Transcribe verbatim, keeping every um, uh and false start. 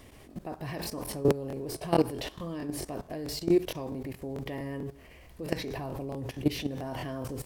but perhaps not so early. It was part of the times, but as you've told me before, Dan, it was actually part of a long tradition about houses